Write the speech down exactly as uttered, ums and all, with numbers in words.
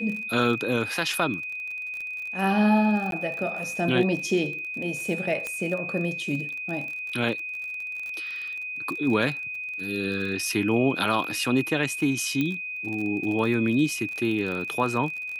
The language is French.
euh, euh, Sage-femme. Ah, d'accord, c'est un ouais. beau métier, mais c'est vrai, c'est long comme étude. Ouais. Ouais. Ouais. Euh, c'est long. Alors, si on était resté ici, au, au Royaume-Uni, c'était euh, trois ans.